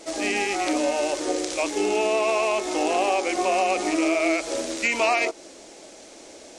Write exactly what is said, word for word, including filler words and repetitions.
Dio, la tua soave immagine, ti mai